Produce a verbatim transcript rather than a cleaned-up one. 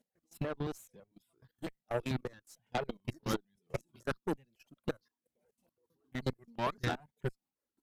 Servus, servus. Aurelberts, hallo. Wie sagt man denn in Stuttgart? Wie man guten Morgen sagt? Ja,